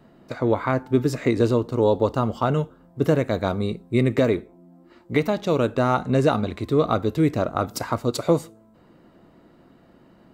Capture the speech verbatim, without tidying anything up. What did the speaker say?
ሕወሓት ብብዝሒ ዘዘውትርዎ ቦታ ምዃኑ ብተደጋጋሚ ይንገር እዩ። ጌታቸው ረዳ ነዚ ኣመልኪቱ ኣብ ትዊተር ኣብ ዝፀሓፎ ጽሑፍ